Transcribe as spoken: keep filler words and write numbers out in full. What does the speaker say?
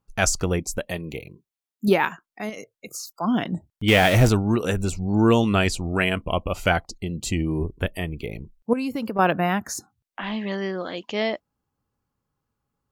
escalates the end game. Yeah, it's fun. Yeah, it has a real, it has this real nice ramp up effect into the end game. What do you think about it, Max? I really like it.